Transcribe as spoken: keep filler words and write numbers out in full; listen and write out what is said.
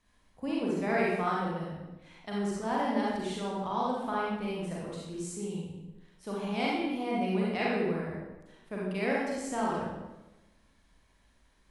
Queen was very fond of him, and was glad enough to show him all the fine things that were to be seen. So hand in hand they went everywhere, from garret to cellar.